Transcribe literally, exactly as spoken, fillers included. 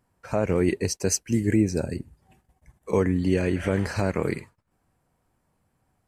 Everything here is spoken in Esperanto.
Haroj estas pli grizaj ol liaj vangharoj.